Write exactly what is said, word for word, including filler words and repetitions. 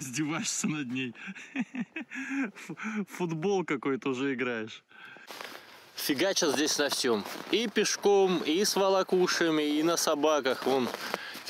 Издеваешься над ней. Футбол какой-то уже играешь. Фигачат здесь на всем. И пешком, и с волокушами, и на собаках. Вон